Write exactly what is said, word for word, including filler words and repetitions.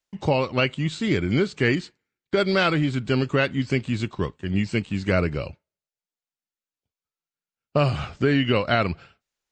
call it like you see it. In this case, doesn't matter he's a Democrat, you think he's a crook, and you think he's got to go. Uh, there you go, Adam.